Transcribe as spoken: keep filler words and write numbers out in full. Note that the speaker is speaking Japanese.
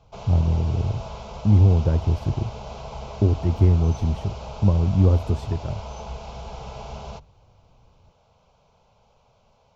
あの日本を代表する大手芸能事務所、まあ言わずと知れた